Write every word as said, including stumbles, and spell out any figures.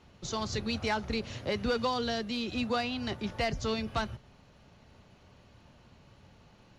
Sono seguiti altri eh, due gol di Higuaín, il terzo impatto